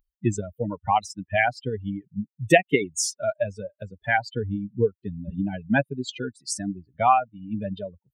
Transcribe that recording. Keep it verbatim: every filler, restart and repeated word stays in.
is a former Protestant pastor. He decades uh, as a as a pastor, he worked in the United Methodist Church, the Assemblies of God, the Evangelical